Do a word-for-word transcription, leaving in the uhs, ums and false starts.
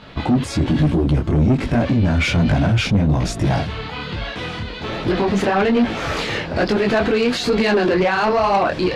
Kuc je tudi vodja projekta in naša današnja gostja. Lepo pozdravljeni. Torej, ta projekt Študija nadaljavo